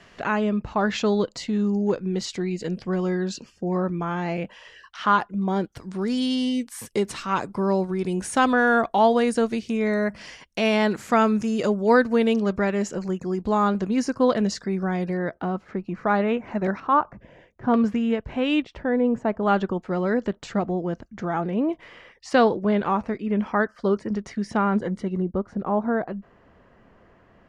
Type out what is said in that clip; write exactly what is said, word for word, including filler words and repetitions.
I am partial to mysteries and thrillers for my hot month reads. It's hot girl reading summer always over here. And from the award-winning librettist of Legally Blonde, the musical, and the screenwriter of Freaky Friday, Heather Hach, comes the page-turning psychological thriller, The Trouble with Drowning. So when author Eden Hart floats into Tucson's Antigone Books in all her